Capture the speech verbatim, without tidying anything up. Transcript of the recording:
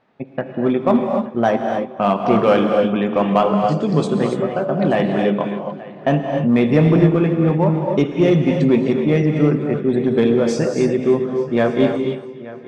মিক্সাৰটো বুলি কম light crude oil বুলি কম বা যিটো বস্তু থাকিব তাক আমি light bully com and medium বুলি ক'লে কি হ'ব এপিআই বিটুইন এপিআই যিটো এইটো যিটো ভেলু আছে এই যিটো ইয়াৰ